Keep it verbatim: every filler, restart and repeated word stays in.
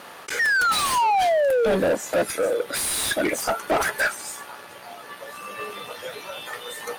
A los otros, a los apartas.